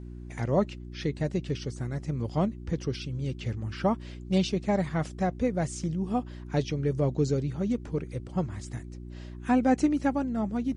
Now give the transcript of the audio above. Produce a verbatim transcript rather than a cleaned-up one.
عراق شرکت کشت و صنعت مغان، پتروشیمی کرمانشاه، نیشکر هفت‌تپه و سیلوها از جمله واگذاری‌های پر ابهام هستند. البته میتوان نام‌های